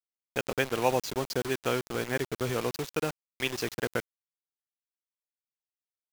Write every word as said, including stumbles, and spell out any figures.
jätab endale vabaduse kontserdita öötuva energiapõhjal otsustada, milliseks reper-